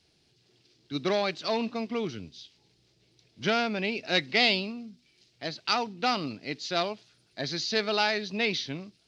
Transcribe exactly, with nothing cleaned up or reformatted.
to draw its own conclusions. Germany again has outdone itself as a civilized nation